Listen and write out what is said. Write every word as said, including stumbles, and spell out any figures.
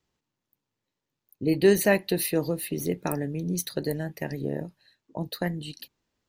Les deux actes furent refusés par le ministre de l'Intérieur, Antoine Duquesne.